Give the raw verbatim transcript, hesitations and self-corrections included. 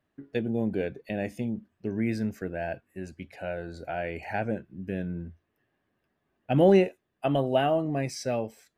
They've been going good, and I think the reason for that is because I haven't been. I'm only. I'm allowing myself